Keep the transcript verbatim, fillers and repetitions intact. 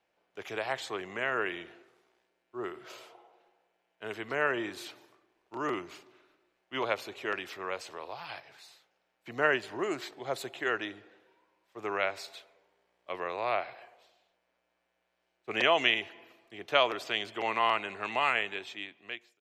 that could actually marry Ruth. And if he marries Ruth, we will have security for the rest of our lives. If he marries Ruth, we'll have security for the rest of our lives. So Naomi, you can tell there's things going on in her mind as she makes